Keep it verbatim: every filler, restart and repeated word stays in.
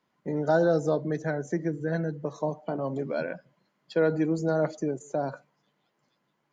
اینقدر از آب میترسی که ذهنت به خاک پناه میبره. چرا دیروز نرفتی استخر؟